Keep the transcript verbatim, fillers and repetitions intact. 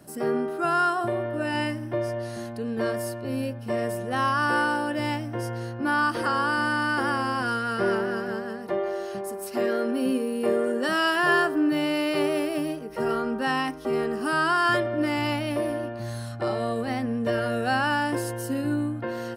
In progress, do not speak as loud as my heart. So tell me you love me, come back and haunt me. Oh, and I rush to